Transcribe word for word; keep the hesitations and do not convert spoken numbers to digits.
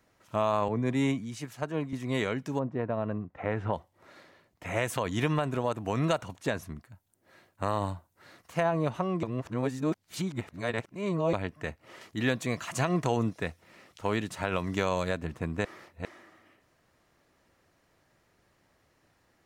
아, 오늘이 이십사 절기 중에 열두 번째에 해당하는 대서. 대서. 이름만 들어봐도 뭔가 덥지 않습니까? 어, 태양의 환경, 요지도 시계, 할 때, 일 년 중에 가장 더운 때, 더위를 잘 넘겨야 될 텐데,